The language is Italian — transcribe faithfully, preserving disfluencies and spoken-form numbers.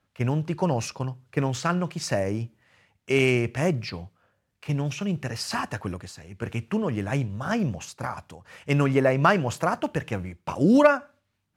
che non ti conoscono, che non sanno chi sei e peggio, che non sono interessate a quello che sei, perché tu non gliel'hai mai mostrato e non gliel'hai mai mostrato perché avevi paura